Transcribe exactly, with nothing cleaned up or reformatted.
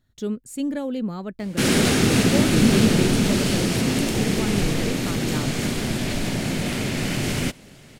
மற்றும் சிங்ரௌலி மாவட்டங்களில் கோண்டி மொழி பேசுபவர்களின் சிறிய சிறுபான்மையினரைக் காணலாம்.